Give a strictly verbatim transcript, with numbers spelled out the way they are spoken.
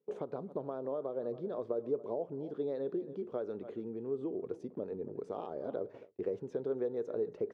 verdammt nochmal erneuerbare Energien aus, weil wir brauchen niedrige Energiepreise und die kriegen wir nur so. Das sieht man in den U S A. Ja? Da, die Rechenzentren werden jetzt alle in Texas